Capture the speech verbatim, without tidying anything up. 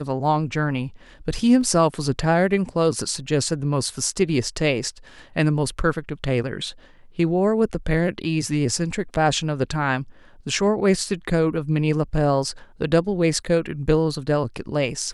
of a long journey, but he himself was attired in clothes that suggested the most fastidious taste and the most perfect of tailors. He wore with apparent ease the eccentric fashion of the time, the short-waisted coat of many lapels, the double waistcoat and billows of delicate lace.